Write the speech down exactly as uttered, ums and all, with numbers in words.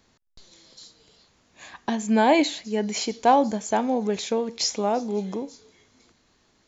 а знаешь я досчитал до самого большого числа google